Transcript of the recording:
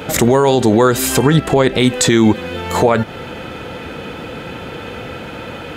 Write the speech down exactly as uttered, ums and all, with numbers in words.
world worth three point eight two quad